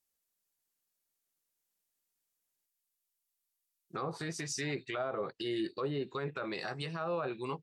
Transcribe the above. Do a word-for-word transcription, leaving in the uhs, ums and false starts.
No, sí, sí, sí, claro. Y oye, y cuéntame, ¿has viajado a algunos